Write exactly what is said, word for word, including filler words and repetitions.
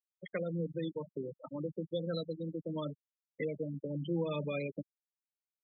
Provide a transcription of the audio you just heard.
খেলার মধ্যেই করতে গেছে। আমাদের ফুটবল খেলাতে কিন্তু তোমার এরকম তোমার জুয়া বা এরকম